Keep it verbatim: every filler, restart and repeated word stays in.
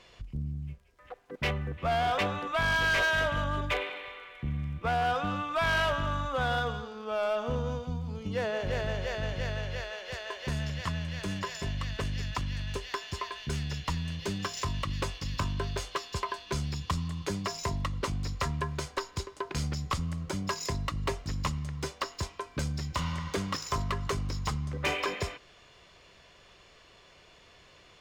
Wow, wow, wow, wow, wow, wow, yeah, yeah, yeah, yeah, yeah.